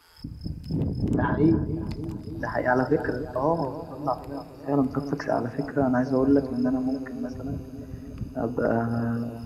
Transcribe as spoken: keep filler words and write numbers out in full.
ده حقيقي. ده حقيقي على فكرة، اه طلع فعلا فعلا طاقتك. على فكرة أنا عايز أقول لك إن أنا ممكن مثلا أبقى